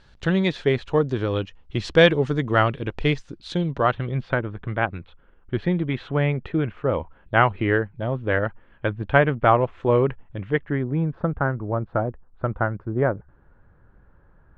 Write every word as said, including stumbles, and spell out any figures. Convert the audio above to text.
Turning his face toward the village, he sped over the ground at a pace that soon brought him in sight of the combatants, who seemed to be swaying to and fro, now here, now there, as the tide of battle flowed, and victory leaned sometimes to one side, sometimes to the other.